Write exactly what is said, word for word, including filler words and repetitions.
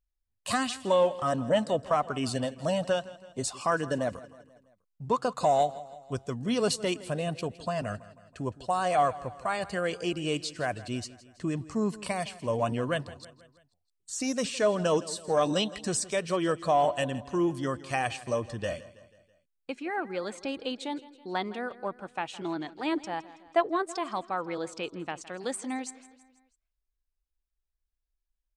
Cash flow on rental properties in Atlanta is harder than ever. Book a call with the Real Estate Financial Planner to apply our proprietary eighty-eight strategies to improve cash flow on your rentals. See the show notes for a link to schedule your call and improve your cash flow today. If you're a real estate agent, lender, or professional in Atlanta that wants to help our real estate investor listeners,